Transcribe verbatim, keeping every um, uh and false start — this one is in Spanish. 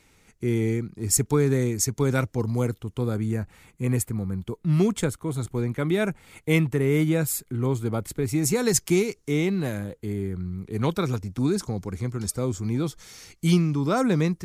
eh, se puede, se puede dar por muerto todavía en este momento. Muchas cosas pueden cambiar, entre ellas los debates presidenciales, que en, eh, en otras latitudes, como por ejemplo en Estados Unidos, indudablemente